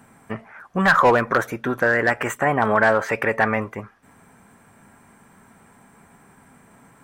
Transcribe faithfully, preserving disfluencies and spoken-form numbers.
una joven prostituta de la que está enamorado secretamente.